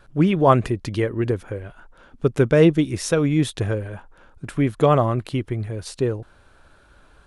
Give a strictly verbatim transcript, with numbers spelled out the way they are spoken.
We wanted to get rid of her, but the baby is so used to her that we've gone on keeping her still.